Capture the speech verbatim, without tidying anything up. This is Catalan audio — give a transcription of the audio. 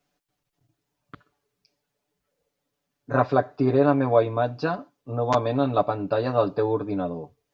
Reflectiré la meua imatge novament en la pantalla del teu ordinador.